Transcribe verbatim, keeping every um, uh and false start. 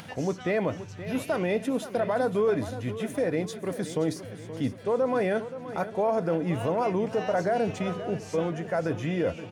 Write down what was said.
como tema justamente os trabalhadores de diferentes profissões que toda manhã acordam e vão à luta para garantir o pão de cada dia.